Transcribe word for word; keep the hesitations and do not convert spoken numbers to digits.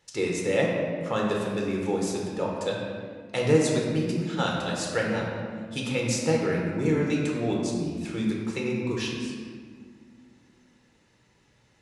Stairs there, cried the familiar voice of the doctor, and as with beating heart I sprang up, he came staggering wearily towards me through the clinging bushes.